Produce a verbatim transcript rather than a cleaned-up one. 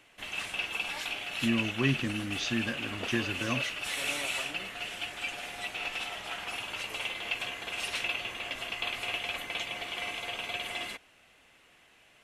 You'll weaken when you see that little Jezebel.